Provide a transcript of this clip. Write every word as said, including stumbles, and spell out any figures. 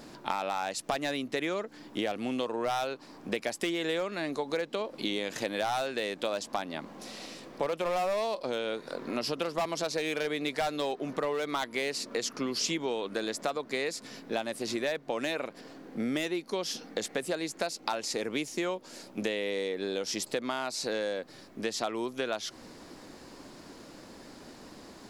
a la España de interior y al mundo rural de Castilla y León en concreto y en general de toda España. Por otro lado, eh, nosotros vamos a seguir reivindicando un problema que es exclusivo del Estado, que es la necesidad de poner médicos especialistas al servicio de los sistemas eh, de salud de las